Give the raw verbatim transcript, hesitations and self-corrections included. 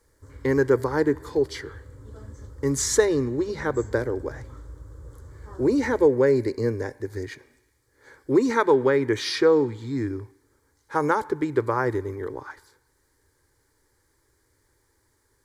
in a divided culture and saying we have a better way. We have a way to end that division. We have a way to show you how not to be divided in your life.